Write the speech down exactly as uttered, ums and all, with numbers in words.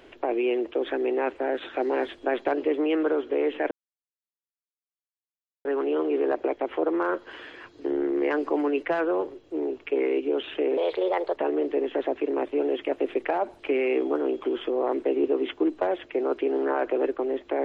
aspavientos, amenazas, jamás. Bastantes miembros de esa reunión y de la plataforma me han comunicado que ellos se desligan totalmente de esas afirmaciones que hace FECAP, que bueno, incluso han pedido disculpas, que no tienen nada que ver con estas